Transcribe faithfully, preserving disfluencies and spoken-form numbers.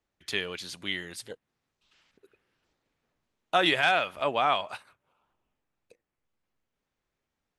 too, which is weird. It's very... Oh, you have? Oh, wow.